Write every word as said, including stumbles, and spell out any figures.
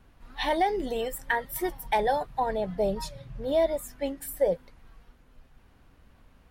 Helen leaves and sits alone on a bench near a swing set.